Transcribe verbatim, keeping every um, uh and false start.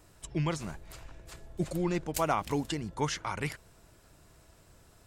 Umrzne. U kůlny popadá proutěný koš a rych